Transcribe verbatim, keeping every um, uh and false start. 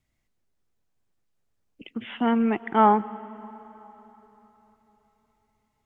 فاهمة اه.